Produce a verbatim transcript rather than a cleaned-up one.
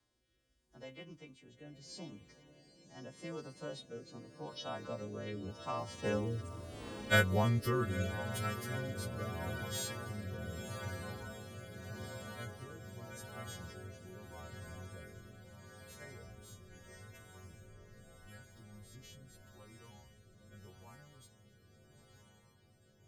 And they didn't think she was going to sink. And a few of the first boats on the port side got away with half filled. At one thirty, Titanic's bow was sinking into the water. And third-class passengers were arriving on deck. Chaos began to reign. Yet the musicians played on, and the wireless